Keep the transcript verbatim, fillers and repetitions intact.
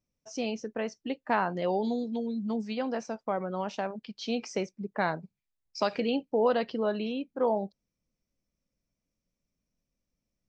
ciência para explicar, né? Ou não, não, não viam dessa forma, não achavam que tinha que ser explicado. Só queria impor aquilo ali e pronto.